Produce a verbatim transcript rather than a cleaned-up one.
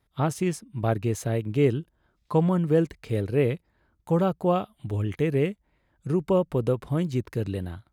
ᱟᱥᱤᱥ ᱵᱟᱨᱜᱮᱥᱟᱭ ᱜᱮᱞ ᱠᱚᱢᱚᱱᱳᱭᱮᱞᱛᱷ ᱠᱷᱮᱞ ᱨᱮ ᱠᱚᱲᱟ ᱠᱚᱣᱟᱜ ᱵᱷᱳᱞᱴᱮ ᱨᱮ ᱨᱩᱯᱟᱹ ᱯᱚᱫᱚᱠ ᱦᱚᱸᱭ ᱡᱤᱛᱠᱟᱹᱨ ᱞᱮᱱᱟ ᱾